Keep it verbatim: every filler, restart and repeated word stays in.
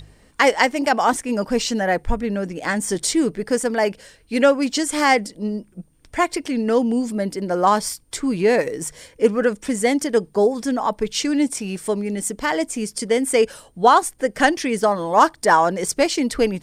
I, I think I'm asking a question that I probably know the answer to, because I'm like, you know, we just had n- practically no movement in the last two years. It would have presented a golden opportunity for municipalities to then say, whilst the country is on lockdown, especially in twenty